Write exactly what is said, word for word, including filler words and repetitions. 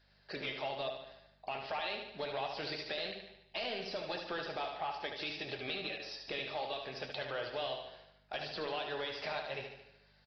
could get called up on Friday when rosters expand, and some whispers about prospect Jason Dominguez getting called up in September as well. I just threw a lot your way, Scott. Any